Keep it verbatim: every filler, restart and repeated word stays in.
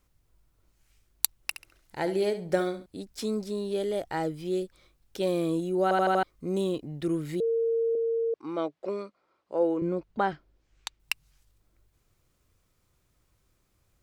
Alié dans Ichinjiyele avie ken iwa ni druvi makun ou nukpa.